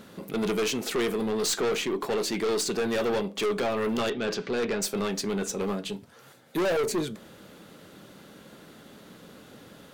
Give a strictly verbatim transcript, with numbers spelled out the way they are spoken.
in the division. Three of them on the score sheet with quality goals today, and the other one, Joe Garner, a nightmare to play against for ninety minutes, I'd imagine. Yeah, it is.